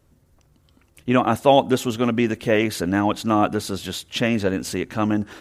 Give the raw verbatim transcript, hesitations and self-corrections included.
You know, I thought this was going to be the case, and now it's not. This has just changed. I didn't see it coming.